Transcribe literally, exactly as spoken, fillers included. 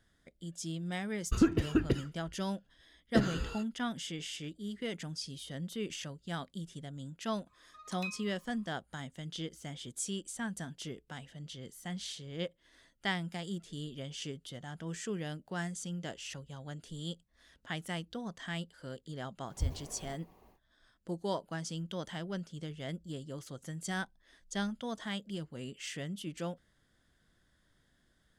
以及 Marist 联合民调中，认为通胀是十一月中期选举首要议题的民众，从七月份的 百分之三十七 下降至 百分之三十， 但该议题仍是绝大多数人关心的首要问题，排在堕胎和医疗保健之前。不过，关心堕胎问题的人也有所增加，将堕胎列为选举中